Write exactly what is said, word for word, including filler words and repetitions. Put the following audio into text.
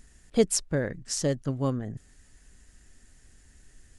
"Pittsburgh," said the woman.